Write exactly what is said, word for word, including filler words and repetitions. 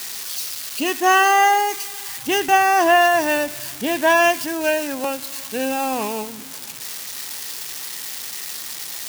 Get back, get back, get back to where you once belonged.